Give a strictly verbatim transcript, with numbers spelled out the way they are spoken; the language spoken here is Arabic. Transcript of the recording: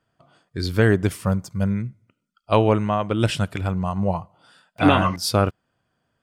is very different من أول ما بلشنا كل هالمعموعة. and صار